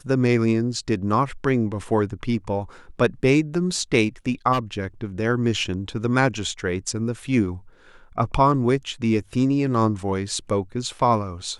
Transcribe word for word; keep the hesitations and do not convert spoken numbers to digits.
the Malians did not bring before the people, but bade them state the object of their mission to the magistrates and the few, upon which the Athenian envoy spoke as follows.